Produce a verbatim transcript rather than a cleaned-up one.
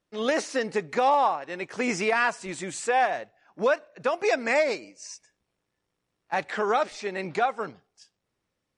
Listen to God in Ecclesiastes, who said, "What? Don't be amazed at corruption in government.